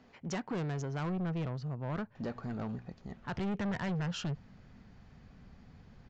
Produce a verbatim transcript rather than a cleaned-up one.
Ďakujeme za zaujímavý rozhovor. Ďakujem veľmi pekne. A privítame aj vaše